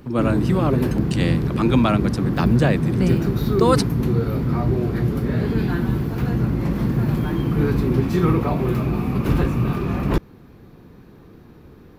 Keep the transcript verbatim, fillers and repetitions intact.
말하는 희화를 좋게 방금 말한 것처럼 남자애들이죠. 네. 또 자... 그래서 지금 진로로 가보려고